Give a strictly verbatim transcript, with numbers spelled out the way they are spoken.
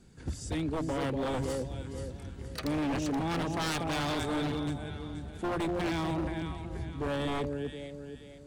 Single barbless, running a Shimano five thousand, forty pound braid.